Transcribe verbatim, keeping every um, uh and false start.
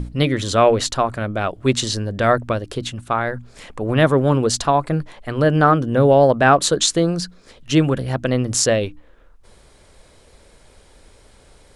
Niggers is always talking about witches in the dark by the kitchen fire, but whenever one was talking and letting on to know all about such things, Jim would happen in and say,